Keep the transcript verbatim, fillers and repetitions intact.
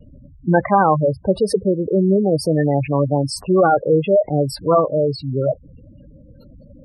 Macau has participated in numerous international events throughout Asia as well as Europe.